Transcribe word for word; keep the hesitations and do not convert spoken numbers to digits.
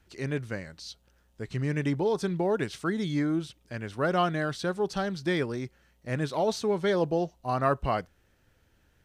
in advance. The community bulletin board is free to use and is read on air several times daily and is also available on our podcast.